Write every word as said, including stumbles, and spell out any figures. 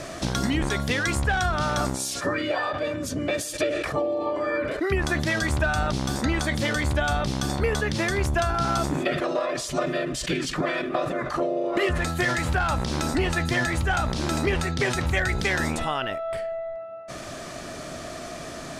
Music theory stuff! Scriabin's mystic chord! Music theory stuff! Music theory stuff! Music theory stuff! Nikolai Slanimsky's grandmother chord! Music theory stuff! Music theory stuff! Music, music theory theory! Tonic.